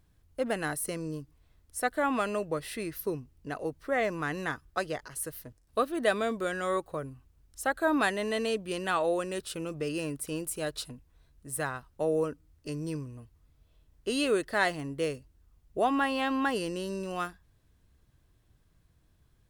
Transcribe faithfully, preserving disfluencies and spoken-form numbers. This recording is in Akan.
Eba na asɛm ni, sakrama no bɔ hwee fam na opirae ma na ɔyɛ asefe. Ofi dɛm bere no rekɔ no, sakrama ne nana ebien a ɔwɔ n'akyi no bɛyɛ ntiantia kyɛn za ɔwɔ anim no. Eyi rekae hen dɛ wɔma yɛn ma yɛn enyiwa